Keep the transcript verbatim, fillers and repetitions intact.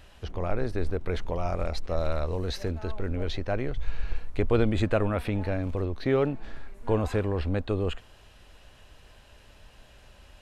Escolares, desde preescolar hasta adolescentes preuniversitarios, que pueden visitar una finca en producción, conocer los métodos